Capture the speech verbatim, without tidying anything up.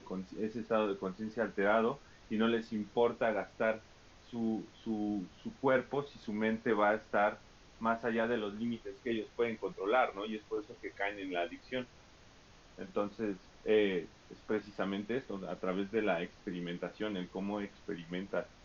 ese estado de conciencia alterado y no les importa gastar su, su, su cuerpo si su mente va a estar más allá de los límites que ellos pueden controlar, ¿no? Y es por eso que caen en la adicción. Entonces, eh, es precisamente esto, a través de la experimentación, el cómo experimentas